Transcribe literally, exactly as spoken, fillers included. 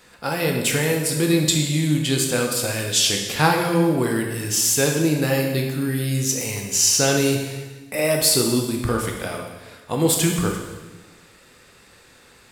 I am transmitting to you just outside of Chicago, where it is seventy-nine degrees and sunny. Absolutely perfect out. Almost too perfect.